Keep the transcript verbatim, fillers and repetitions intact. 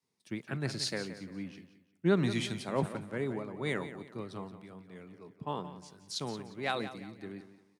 three. Unnecessarily rigid. Real musicians are often very well aware of what goes on beyond their little ponds, and so in reality, there is